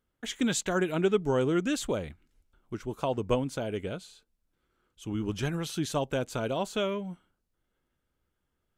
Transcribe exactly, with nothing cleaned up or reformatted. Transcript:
We're actually going to start it under the broiler this way, which we'll call the bone side, I guess. So we will generously salt that side also.